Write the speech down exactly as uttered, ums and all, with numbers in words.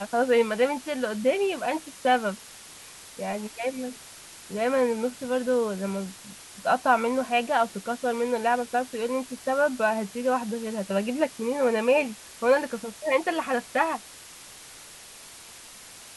خلاص يعني ما دام انت اللي قدامي يبقى انت السبب. يعني دايما دايما ابن اختي برضو لما تتقطع منه حاجه او تتكسر منه اللعبه بتاعته يقول لي انت السبب، هاتيلي واحده غيرها. طب اجيب لك منين وانا مالي؟ هو انا اللي كسرتها؟ انت اللي حذفتها.